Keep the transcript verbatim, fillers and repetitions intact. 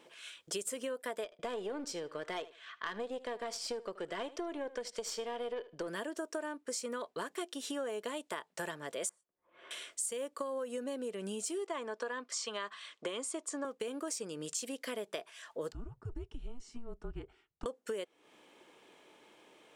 実業家でだいよんじゅうごだいアメリカ合衆国大統領として知られるドナルド・トランプ氏の若き日を描いたドラマです。成功を夢見るにじゅうだいのトランプ氏が伝説の弁護士に導かれて驚くべき変身を遂げトップへ